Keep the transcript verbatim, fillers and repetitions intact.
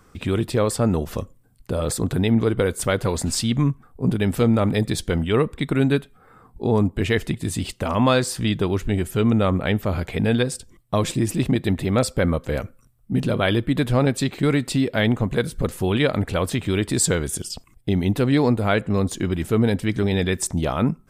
Security aus Hannover. Das Unternehmen wurde bereits zweitausendsieben unter dem Firmennamen Anti-Spam Europe gegründet und beschäftigte sich damals, wie der ursprüngliche Firmennamen einfach erkennen lässt, ausschließlich mit dem Thema Spam-Abwehr. Mittlerweile bietet Hornet Security ein komplettes Portfolio an Cloud Security Services. Im Interview unterhalten wir uns über die Firmenentwicklung in den letzten Jahren,